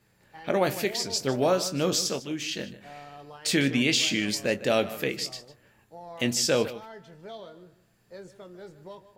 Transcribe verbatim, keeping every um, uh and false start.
How do I fix this? There was no solution to the issues that Doug faced. And so, is from this book